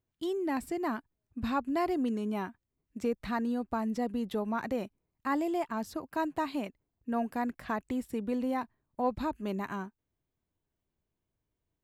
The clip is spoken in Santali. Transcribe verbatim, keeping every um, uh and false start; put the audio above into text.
ᱤᱧ ᱱᱟᱥᱮᱱᱟᱜ ᱵᱷᱟᱵᱽᱱᱟ ᱨᱮ ᱢᱤᱱᱟᱹᱧᱟ ᱡᱮ ᱛᱷᱟᱹᱱᱤᱭᱚ ᱯᱟᱧᱡᱟᱵᱤ ᱡᱚᱢᱟᱜ ᱨᱮ ᱟᱞᱮᱞᱮ ᱟᱥᱚᱜ ᱠᱟᱱ ᱛᱟᱦᱮᱸᱫ ᱱᱚᱝᱠᱟᱱ ᱠᱷᱟᱹᱴᱤ ᱥᱤᱵᱤᱞ ᱨᱮᱭᱟᱜ ᱚᱵᱷᱟᱵᱽ ᱢᱮᱱᱟᱜᱼᱟ ᱾